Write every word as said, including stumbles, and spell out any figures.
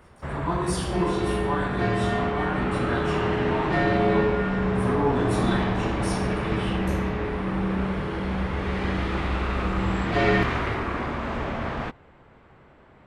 Police forces findings are not in connection with for all its language classification.